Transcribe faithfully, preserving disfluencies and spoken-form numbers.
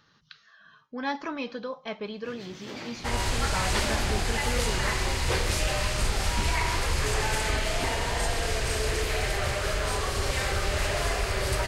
Un altro metodo è per idrolisi in soluzione basica del tricloruro.